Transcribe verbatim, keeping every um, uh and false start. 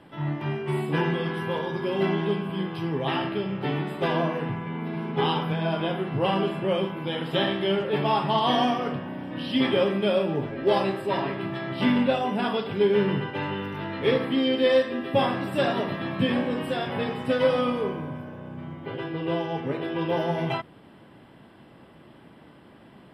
So much for the golden future, I can be scarred. I've had every promise broke, there's anger in my heart. You don't know what it's like, you don't have a clue. If you didn't find yourself doing some things too. Breaking the law, breaking the law.